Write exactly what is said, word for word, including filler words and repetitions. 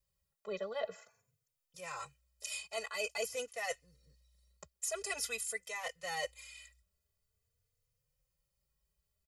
way to live. Yeah. And I, I think that sometimes we forget that